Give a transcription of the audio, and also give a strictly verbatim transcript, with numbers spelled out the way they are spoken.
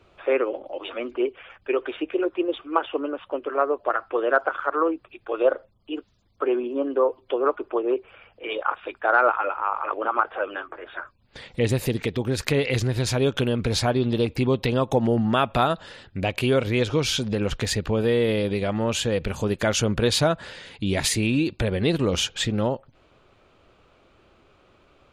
cero, obviamente, pero que sí que lo tienes más o menos controlado para poder atajarlo y, y poder ir previniendo todo lo que puede eh, afectar a la, a, la, a la buena marcha de una empresa. Es decir, que tú crees que es necesario que un empresario, un directivo, tenga como un mapa de aquellos riesgos de los que se puede, digamos, eh, perjudicar su empresa y así prevenirlos, si no...